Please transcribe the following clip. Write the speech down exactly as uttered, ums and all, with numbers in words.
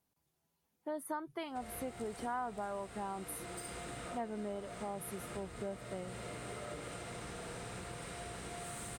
He was something of a sickly child by all accounts; never made it past his fourth birthday.